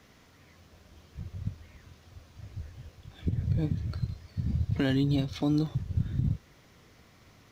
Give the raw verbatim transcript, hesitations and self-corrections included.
Con la línea de fondo